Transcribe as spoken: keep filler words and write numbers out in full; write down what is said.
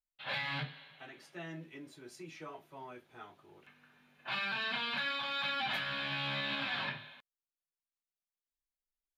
and extend into a C sharp five power chord.